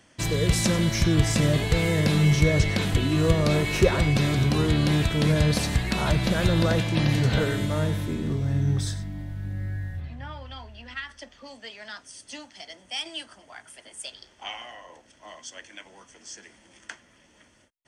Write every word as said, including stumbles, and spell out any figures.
There's some truth in just you're kind of ruthless. I kinda like when you hurt my feelings. No, no, you have to prove that you're not stupid, and then you can work for the city. Oh, oh, so I can never work for the city.